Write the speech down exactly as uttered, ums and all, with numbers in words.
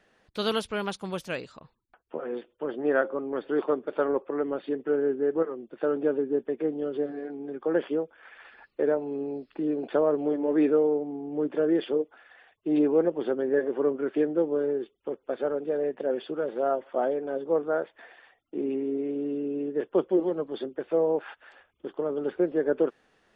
todos los problemas con vuestro hijo. Pues pues mira, con nuestro hijo empezaron los problemas siempre desde, bueno, empezaron ya desde pequeños en, en el colegio. Era un, un chaval muy movido, muy travieso, y bueno, pues a medida que fueron creciendo, pues, pues pasaron ya de travesuras a faenas gordas, y después, pues bueno, pues empezó pues con la adolescencia, catorce